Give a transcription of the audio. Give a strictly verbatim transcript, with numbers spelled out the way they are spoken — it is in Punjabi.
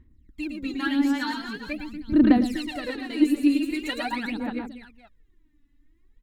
ਤੇ ਬਿਨਾਂ ਇਸ਼ਨਾਨ ਕੀਤੇ ਪ੍ਰਦਰਸ਼ਨ ਕਰਨ ਲਈ ਸੀਟ ਤੇ ਚਲਾ ਗਿਆ।